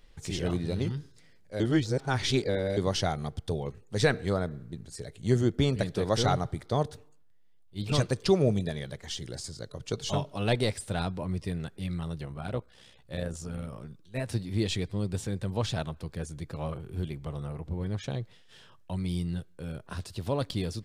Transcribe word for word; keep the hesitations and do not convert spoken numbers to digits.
is rövidíteni. Mm-hmm. Jövő üzletási vasárnaptól, vagy nem, jó, nem beszélek, jövő péntektől vasárnapig tart, így és van. Hát egy csomó minden érdekesség lesz ezzel kapcsolatosan. A, a legextrább, amit én, én már nagyon várok, ez lehet, hogy hülyeséget mondok, de szerintem vasárnaptól kezdődik a Hőlékbaron Európa-bajnokság, amin, hát hogyha valaki az